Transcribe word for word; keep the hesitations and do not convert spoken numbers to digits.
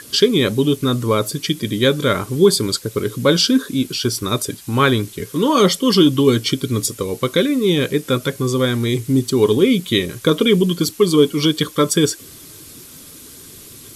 Решения будут на двадцать четыре ядра, восемь из которых больших и шестнадцать маленьких. Ну а что же до четырнадцатого поколения? Это так называемые Meteor Lake, которые будут использовать уже техпроцесс